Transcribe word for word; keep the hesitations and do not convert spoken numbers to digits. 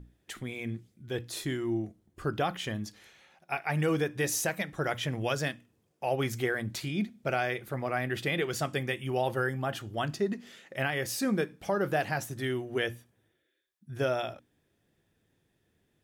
between the two productions. I, I know that this second production wasn't always guaranteed, but I, from what I understand, it was something that you all very much wanted. And I assume that part of that has to do with the